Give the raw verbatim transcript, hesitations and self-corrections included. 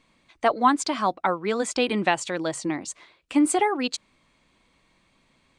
that wants to help our real estate investor listeners. Consider reaching